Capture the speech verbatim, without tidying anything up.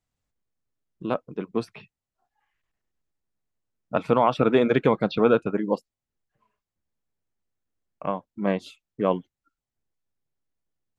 لا ديل بوسكي. ألفين وعشرة دي انريكي ما كانش بدأ تدريب اصلا. اه ماشي يلا.